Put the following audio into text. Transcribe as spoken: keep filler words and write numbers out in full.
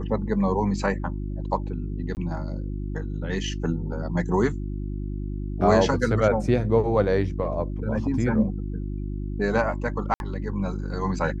شويه جبنه رومي سايحه، يعني تحط الجبنه في العيش في الميكرويف اه وشغل وبتسيبها الفرن تسيح جوه العيش بقى، بتبقى ثلاثين ثانيه خطيرة. بالظبط. لا، تاكل احلى جبنه رومي سايحه.